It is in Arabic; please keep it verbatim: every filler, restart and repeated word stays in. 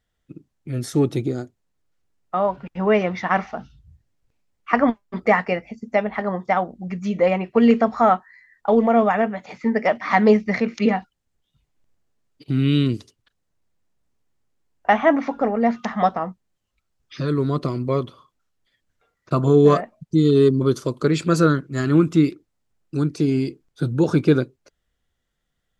من صوتك يعني. اه هوايه مش عارفه، حاجه ممتعه كده، تحس بتعمل حاجه ممتعه وجديده يعني. كل طبخه اول مره بعملها بتحس انك بحماس داخل فيها. امم. انا احيانا بفكر والله افتح مطعم. حلو، مطعم برضه. طب هو انت ما بتفكريش مثلا يعني وانت وانت تطبخي كده،